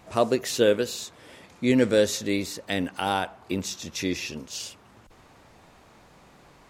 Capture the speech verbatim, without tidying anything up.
public service, universities and art institutions.